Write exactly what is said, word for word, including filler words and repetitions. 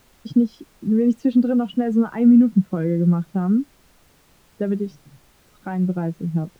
ich nicht, wir nicht zwischendrin noch schnell so eine ein Minuten Folge gemacht haben, damit ich dreiunddreißig habe.